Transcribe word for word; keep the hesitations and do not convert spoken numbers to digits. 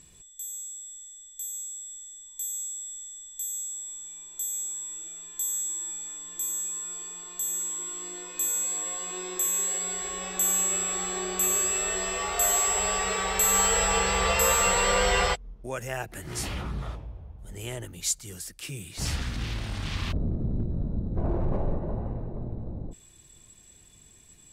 What happens when the enemy steals the keys?